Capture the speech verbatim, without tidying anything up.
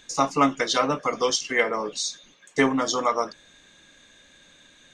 Està flanquejada per dos rierols, té una zona de